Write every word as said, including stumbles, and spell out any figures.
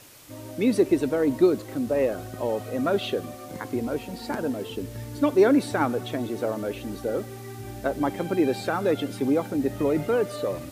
Music is a very good conveyor of emotion, happy emotion, sad emotion. It's not the only sound that changes our emotions though. At my company, The Sound Agency, we often deploy birdsong.